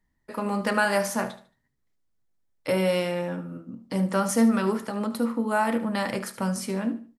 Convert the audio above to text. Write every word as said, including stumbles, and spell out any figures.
como un tema de azar. Eh, entonces me gusta mucho jugar una expansión